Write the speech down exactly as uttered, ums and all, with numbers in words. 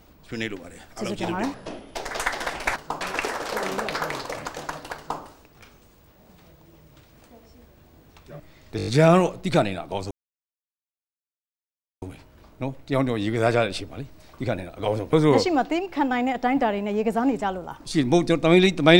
ဆွေးနွေးလိုပါတယ်အားလုံးကျေးဇူးတင်တရားတော့အတိခနေတာအကောင်းဆုံးနော်တယောက်တယောက်ရေကစားကြတဲ့အချိန်ပါလေဒီခါနေတာအကောင်းဆုံးဆိုလို့ရှိမှတင်းခံနိုင်တဲ့အတိုင်းတာတွေနဲ့ရေကစားနေကြလို့လားရှိမဟုတ်ကျွန်တော်တမိုင်းလေးတမိုင်း